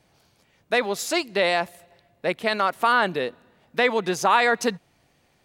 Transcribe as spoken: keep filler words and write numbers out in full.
They will seek death, they cannot find it. They will desire to